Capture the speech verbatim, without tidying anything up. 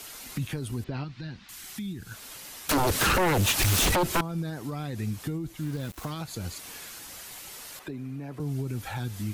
Because without that fear, the courage to jump on that ride and go through that process, they never would have had the